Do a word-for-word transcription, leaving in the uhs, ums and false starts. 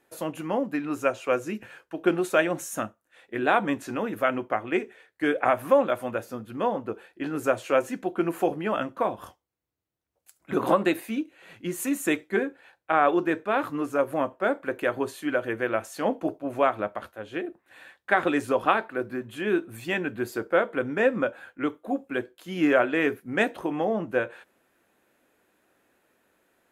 du monde, il nous a choisis pour que nous soyons saints. Et là, maintenant, il va nous parler qu'avant la fondation du monde, il nous a choisis pour que nous formions un corps. Le grand défi ici, c'est que euh, au départ, nous avons un peuple qui a reçu la révélation pour pouvoir la partager, car les oracles de Dieu viennent de ce peuple, même le couple qui allait mettre au monde